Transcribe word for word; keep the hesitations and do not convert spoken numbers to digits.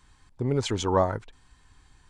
The ministers arrived.